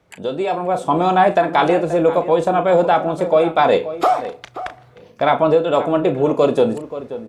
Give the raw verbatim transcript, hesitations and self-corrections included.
जदि आपन समय ना है काली तो से लोक पैसा ना पाए होता आपन से कहि पारे कारण आपन जे डॉक्यूमेंट भूल कर